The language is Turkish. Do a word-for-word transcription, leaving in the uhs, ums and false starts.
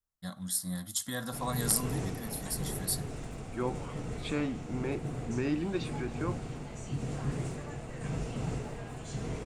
yapmışsın yani. Hiçbir yerde falan yazılı değil miydi Netflix'in şifresi? Yok şey, me- mailin de şifresi yok.